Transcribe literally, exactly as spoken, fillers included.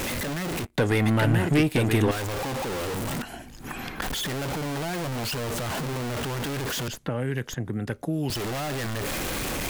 ehkä merkittävimmän viikinkilaivakokoelman. Sillä kun laivamuseota vuonna tuhatyhdeksänsataayhdeksänkymmentäkuusi laajennettiin,